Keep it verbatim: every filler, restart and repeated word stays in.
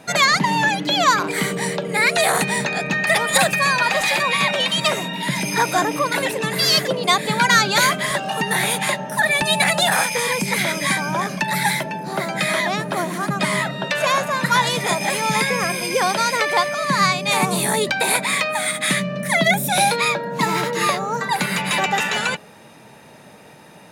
あの息よ。何よ。お客さんは私のお気に入りで。だからこの店の利益になってもらうよ。お前これに何を。どうしたんだ。レンコイ花が生産がいいぞって言われてなんて世の中怖いね。何を言って。苦しい。